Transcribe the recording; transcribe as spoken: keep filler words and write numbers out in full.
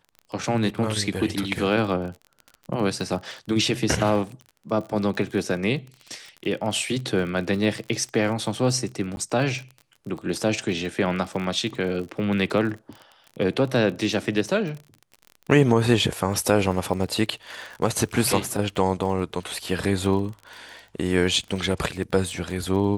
Franchement, honnêtement, Ah, tout ce qui est Uber côté Eats, ok. livreur, euh, ouais, ouais, c'est ça. Donc j'ai fait ça bah, pendant quelques années. Et ensuite, euh, ma dernière expérience en soi, c'était mon stage. Donc le stage que j'ai fait en informatique euh, pour mon école. Euh, toi, tu as déjà fait des stages? Oui, moi aussi, j'ai fait un stage en informatique. Moi, c'était plus Ok. un stage dans, dans, le- dans tout ce qui est réseau. Et euh, j'ai- donc, j'ai appris les bases du réseau,